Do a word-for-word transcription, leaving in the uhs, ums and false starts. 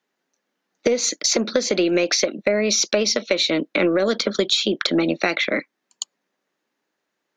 This simplicity makes it very space efficient and relatively cheap to manufacture.